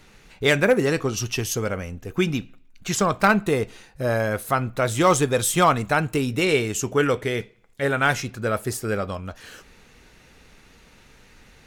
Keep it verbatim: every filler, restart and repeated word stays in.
e andare a vedere cosa è successo veramente. Quindi ci sono tante eh, fantasiose versioni, tante idee su quello che è la nascita della festa della donna.